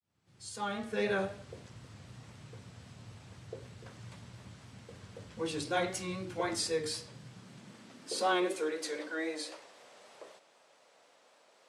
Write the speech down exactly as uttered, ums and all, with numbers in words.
sine theta, which is nineteen point six sine of thirty-two degrees.